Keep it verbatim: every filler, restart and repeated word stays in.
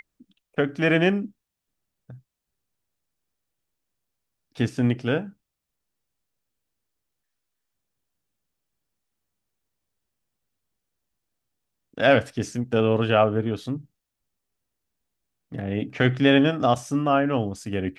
Köklerinin kesinlikle. Evet, kesinlikle doğru cevap veriyorsun. Yani köklerinin aslında aynı olması gerekiyor.